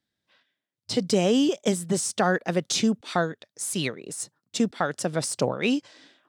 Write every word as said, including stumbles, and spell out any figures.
Today is the start of a two-part series, two parts of a story